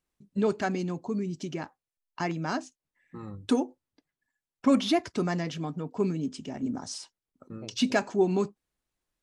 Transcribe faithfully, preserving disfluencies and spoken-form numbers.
のためのコミュニティがあります、うん、と、プロジェクトマネジメントのコミュニティがあります。うん、資格を持っ